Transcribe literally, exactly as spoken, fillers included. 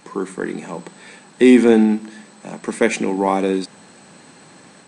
proofreading help. Even uh, professional writers